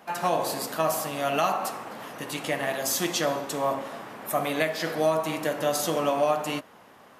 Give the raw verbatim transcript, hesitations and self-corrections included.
That house is costing you a lot, that you can either switch out to a, from electric water heater to a solar water heater.